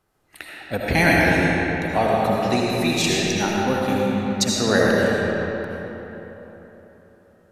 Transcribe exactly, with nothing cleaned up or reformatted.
Apparently, the autocomplete feature is not working temporarily.